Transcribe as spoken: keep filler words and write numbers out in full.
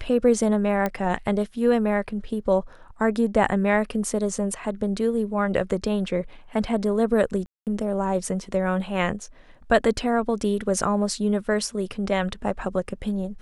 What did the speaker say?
papers in America, and a few American people argued that American citizens had been duly warned of the danger and had deliberately taken their lives into their own hands, but the terrible deed was almost universally condemned by public opinion.